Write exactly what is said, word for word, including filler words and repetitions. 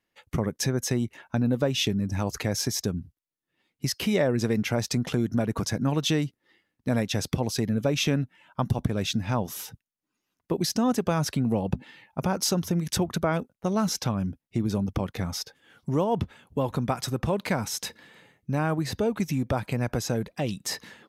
productivity and innovation in the healthcare system. His key areas of interest include medical technology, N H S policy and innovation, and population health. But we started by asking Rob about something we talked about the last time he was on the podcast. Rob, welcome back to the podcast. Now, we spoke with you back in episode eight,